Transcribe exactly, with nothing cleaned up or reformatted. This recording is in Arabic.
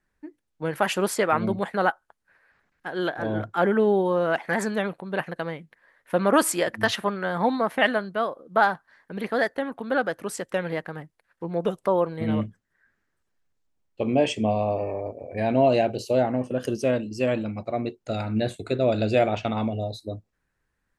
وما ينفعش روسيا يبقى عندهم تمام. واحنا لا. قال- قال- اه. قالوا له احنا لازم نعمل قنبله احنا كمان. فلما روسيا اكتشفوا ان هم فعلا بقى, بقى امريكا بدات تعمل قنبله، بقت روسيا بتعمل هي كمان، والموضوع اتطور من هنا بقى. مم. طب ماشي. ما يعني هو يعني بس هو يعني هو في الاخر زعل زعل لما اترمت على الناس وكده، ولا زعل عشان عملها اصلا؟